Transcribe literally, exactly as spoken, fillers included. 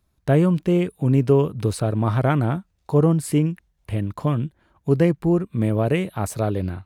ᱛᱟᱭᱚᱢᱛᱮ ᱩᱱᱤᱫᱚ ᱫᱚᱥᱟᱨ ᱢᱚᱦᱟᱨᱟᱱᱟ ᱠᱚᱨᱚᱱ ᱥᱤᱝ ᱴᱷᱮᱱ ᱠᱷᱚᱱ ᱩᱫᱚᱭᱯᱩᱨ, ᱢᱮᱣᱟᱨᱮ ᱟᱥᱨᱟᱭ ᱞᱮᱱᱟ ᱾